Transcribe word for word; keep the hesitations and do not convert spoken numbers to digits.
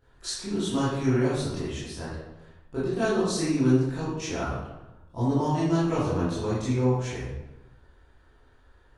"Excuse my curiosity," she said, "but did I not see you in the coach-yard on the morning my brother went away to Yorkshire?"